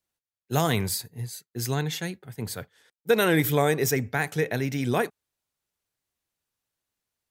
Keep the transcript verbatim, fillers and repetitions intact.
Lines. Is, is line a shape? I think so. The Nanoleaf line is a backlit L E D light